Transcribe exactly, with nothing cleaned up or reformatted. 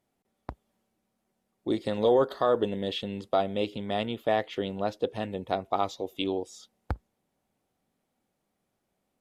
We can lower carbon emissions by making manufacturing less dependent on fossil fuels.